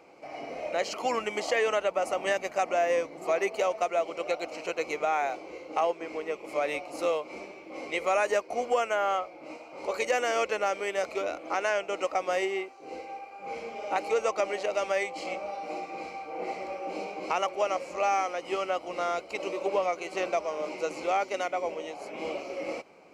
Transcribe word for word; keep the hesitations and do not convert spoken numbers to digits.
Nashukuru nimeshaiona tabasamu yake kabla ya yeye kufariki au kabla ya kutokea kitu chochote kibaya au mimi mwenyewe kufariki. So ni faraja kubwa, na kwa kijana yote naamini anayo ndoto kama hii, akiweza kukamilisha kama hichi, anakuwa na furaha, anajiona kuna kitu kikubwa kakitenda kwa mzazi wake na hata kwa Mwenyezi Mungu.